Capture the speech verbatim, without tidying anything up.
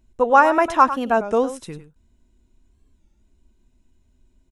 But why am I talking about those two?